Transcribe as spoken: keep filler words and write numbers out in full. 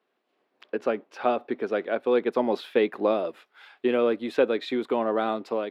it's like tough because like I feel like it's almost fake love. You know, like you said, like she was going around to like